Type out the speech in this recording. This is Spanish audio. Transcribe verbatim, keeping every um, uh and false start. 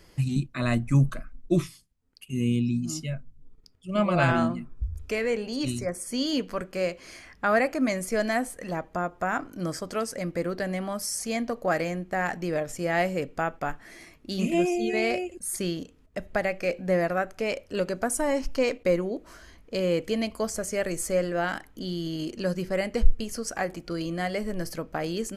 y a la yuca. Uf, qué delicia. Es una Wow, maravilla. qué Sí. delicia, sí, porque ahora que mencionas la papa, nosotros en Perú tenemos ciento cuarenta diversidades de papa. Inclusive, ¿Qué? sí, eh, para que de verdad que lo que pasa es que Perú eh, tiene costa, sierra y selva y los diferentes pisos altitudinales de nuestro país